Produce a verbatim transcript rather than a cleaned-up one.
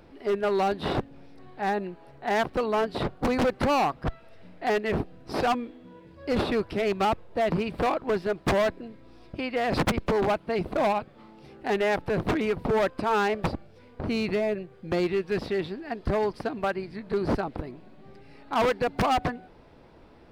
in the lunch, and after lunch we would talk. And if some issue came up that he thought was important, he'd ask people what they thought. And after three or four times, he then made a decision and told somebody to do something. Our department